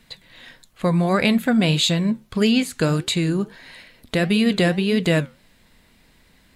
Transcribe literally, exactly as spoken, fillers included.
For more information, please go to w w w